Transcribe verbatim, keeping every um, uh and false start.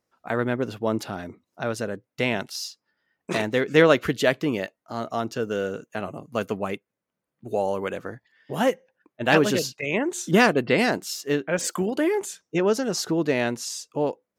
I remember this one time I was at a dance and they're, they're like projecting it on, onto the, I don't know, like the white wall or whatever. What? And I at was like just a dance. Yeah. At a dance. It, at a school dance. It wasn't a school dance. Well,